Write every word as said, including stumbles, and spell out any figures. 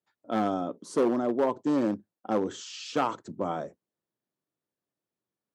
Uh, so when I walked in, I was shocked by